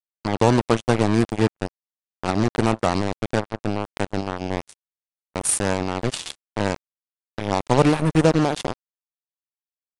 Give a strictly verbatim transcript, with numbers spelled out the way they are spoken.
موضوع النقاش ده جميل جدا. آه، ممكن أبدأ أنا على فكرة بحب إن أنا أتكلم مع الناس، بس آه، معلش آه، يعتبر اللي احنا فيه ده مناقشة.